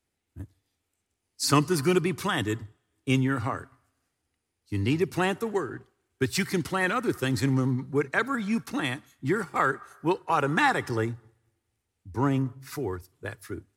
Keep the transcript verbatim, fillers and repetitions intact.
Right? Something's going to be planted in your heart. You need to plant the word, but you can plant other things. And when whatever you plant, your heart will automatically bring forth that fruit.